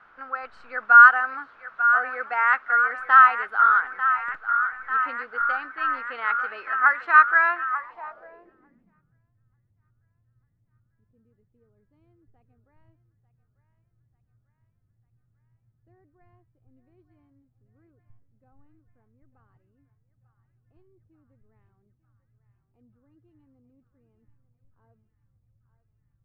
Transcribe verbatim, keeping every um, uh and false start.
in which your bottom or your back or your side is on. You can do the same thing. You can activate your heart chakra. You can do the feelers in, second breath. Third breath, envision roots going from your body into the ground and drinking in the nutrients of